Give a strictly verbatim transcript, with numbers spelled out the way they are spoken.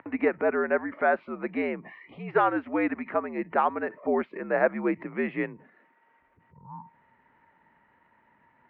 to get better in every facet of the game. He's on his way to becoming a dominant force in the heavyweight division.